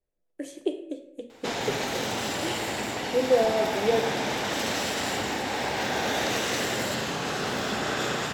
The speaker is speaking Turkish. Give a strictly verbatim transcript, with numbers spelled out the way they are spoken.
Bu ne abi? Ya